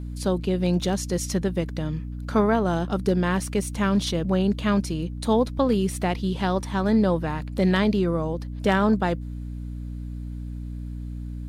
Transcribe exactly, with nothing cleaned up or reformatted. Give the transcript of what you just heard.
So giving justice to the victim. Corella of Damascus Township, Wayne County, told police that he held Helen Novak, the ninety-year-old, down by